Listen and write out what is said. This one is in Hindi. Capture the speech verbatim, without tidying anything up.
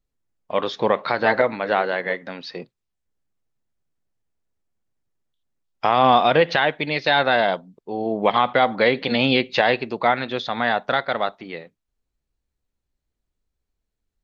और उसको रखा जाएगा, मजा आ जाएगा एकदम से। हाँ, अरे चाय पीने से याद आया, वो वहां पे आप गए कि नहीं? एक चाय की दुकान है जो समय यात्रा करवाती है।